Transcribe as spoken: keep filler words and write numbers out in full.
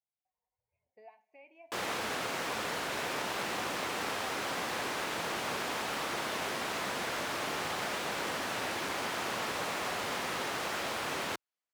La serie